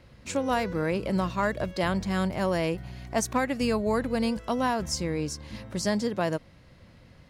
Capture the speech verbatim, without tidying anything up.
Central Library in the heart of downtown L A as part of the award-winning Aloud series presented by the